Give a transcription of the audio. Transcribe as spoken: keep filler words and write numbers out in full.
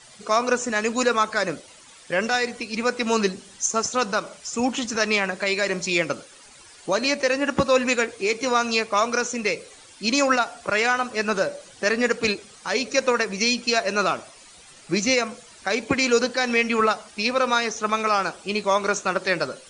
കോൺഗ്രസിന് അനുകൂലമാക്കാനും രണ്ടായിരത്തി ഇരുപത്തി മൂന്നിൽ സശ്രദ്ധം സൂക്ഷിച്ചു തന്നെയാണ് കൈകാര്യം ചെയ്യേണ്ടത്. വലിയ തെരഞ്ഞെടുപ്പ് തോൽവികൾ ഏറ്റുവാങ്ങിയ കോൺഗ്രസിന്റെ ഇനിയുള്ള പ്രയാണം എന്നത് തെരഞ്ഞെടുപ്പിൽ ഐക്യത്തോടെ വിജയിക്കുക എന്നതാണ്. വിജയം കൈപ്പിടിയിൽ ഒതുക്കാൻ വേണ്ടിയുള്ള തീവ്രമായ ശ്രമങ്ങളാണ് ഇനി കോൺഗ്രസ് നടത്തേണ്ടത്.